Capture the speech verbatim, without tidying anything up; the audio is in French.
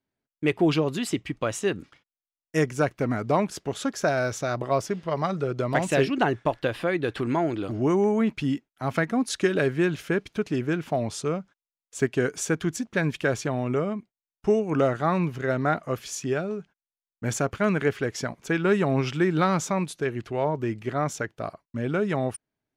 mais qu'aujourd'hui, c'est plus possible. Exactement. Donc, c'est pour ça que ça, ça a brassé pas mal de, de monde. Ça joue dans le portefeuille de tout le monde, là. Oui, oui, oui. Puis, en fin de compte, ce que la ville fait, puis toutes les villes font ça, c'est que cet outil de planification-là, pour le rendre vraiment officiel, bien, ça prend une réflexion. Tu sais, là, ils ont gelé l'ensemble du territoire des grands secteurs. Mais là, ils ont